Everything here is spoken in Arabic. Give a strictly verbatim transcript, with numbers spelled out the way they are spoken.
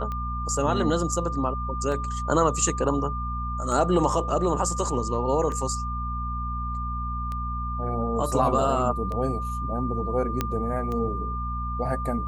بس يا معلم لازم تثبت المعلومه وتذاكر، انا ما فيش الكلام ده. انا قبل ما خل... قبل ما الحصه تخلص بقى ورا الفصل. آه، اطلع بصراحة الأيام بقى. بتتغير الأيام بتتغير جدا يعني. الواحد كان